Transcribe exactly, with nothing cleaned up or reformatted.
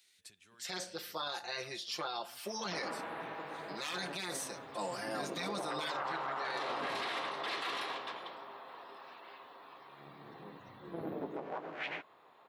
testify at his trial for him, not against him. Oh, hell. Because there was a lot of people that